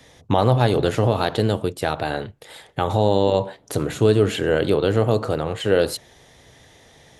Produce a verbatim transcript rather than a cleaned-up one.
忙的话，有的时候还真的会加班。然后怎么说，就是有的时候可能是。